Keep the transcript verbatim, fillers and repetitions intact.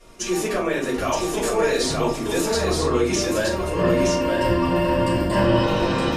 Σκεφτήκαμε δεκαοκτώ φορές ότι δεν θα μας φορολογήσουμε.